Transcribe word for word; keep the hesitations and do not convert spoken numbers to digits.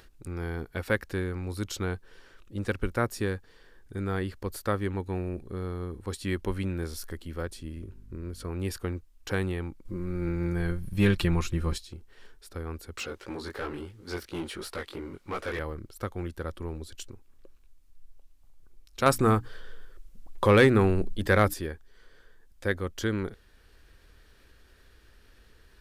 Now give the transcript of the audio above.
efekty muzyczne, interpretacje na ich podstawie mogą, właściwie powinny zaskakiwać i są nieskończenie wielkie możliwości stojące przed muzykami w zetknięciu z takim materiałem, z taką literaturą muzyczną. Czas na kolejną iterację tego, czym